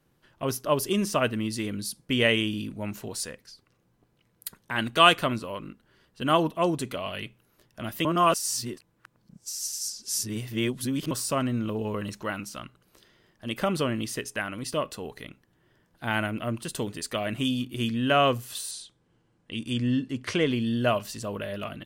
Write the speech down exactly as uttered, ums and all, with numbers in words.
I was I was inside the museum's B A one forty-six, and the guy comes on. It's an old older guy, and I think on our son-in-law and his grandson, and he comes on and he sits down and we start talking, and I'm I'm just talking to this guy, and he he loves he he, he clearly loves his old airline.